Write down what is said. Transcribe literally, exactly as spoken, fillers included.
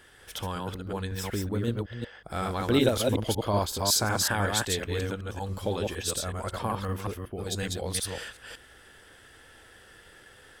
time and one in three women. Um, I believe that's from a podcast that Sam Harris did with an oncologist. Um, I can't remember what his name was.